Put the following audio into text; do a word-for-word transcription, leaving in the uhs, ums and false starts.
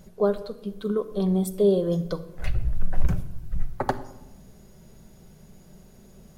Cuarto título en este evento.